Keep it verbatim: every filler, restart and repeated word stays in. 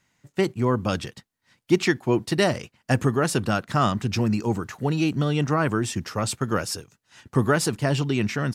fit your budget. Get your quote today at Progressive dot com to join the over twenty-eight million drivers who trust Progressive. Progressive Casualty Insurance